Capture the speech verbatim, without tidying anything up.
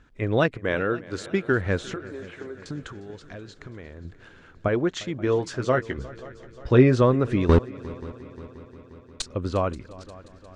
In like manner, the speaker has certain instruments and tools at his command by which he builds his argument, plays on the feelings of his audience,